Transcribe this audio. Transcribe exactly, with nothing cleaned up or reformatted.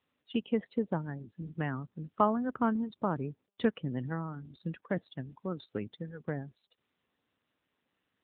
She kissed his eyes and mouth, and falling upon his body, took him in her arms and pressed him closely to her breast.